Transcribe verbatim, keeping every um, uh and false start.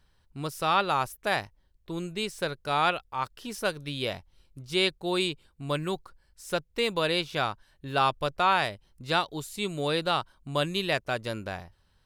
मसाल आस्तै, तुं'दी सरकार आखी सकदी ऐ जे कोई मनुक्ख सत्तें ब'रें शा लापता ऐ जां उस्सी मोए दा मन्नी लैता जंदा ऐ।